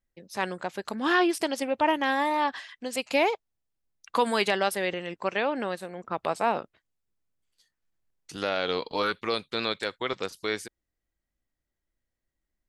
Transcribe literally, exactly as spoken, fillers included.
O sea, nunca fue como, ay, usted no sirve para nada, no sé qué, como ella lo hace ver en el correo, no, eso nunca ha pasado. Claro, o de pronto no te acuerdas, pues